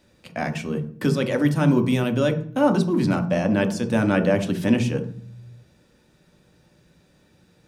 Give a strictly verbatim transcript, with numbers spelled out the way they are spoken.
Actually, because like every time it would be on, I'd be like, oh, this movie's not bad, and I'd sit down and I'd actually finish it.